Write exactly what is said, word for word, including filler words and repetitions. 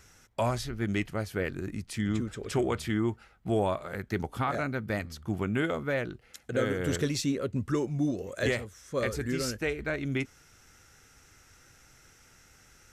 også ved midtvejsvalget i tyve toogtyve, hvor øh, demokraterne ja. vandt guvernørvalg. Øh, du skal lige sige, og den blå mur, altså ja, for altså lytterne. De stater i midt